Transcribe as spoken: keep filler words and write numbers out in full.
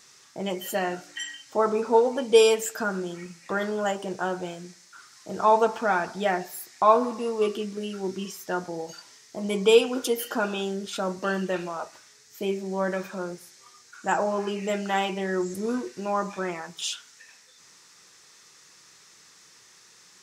And it says, "For behold, the day is coming, burning like an oven, and all the proud, yes, all who do wickedly will be stubble. And the day which is coming shall burn them up, says the Lord of hosts, that will leave them neither root nor branch."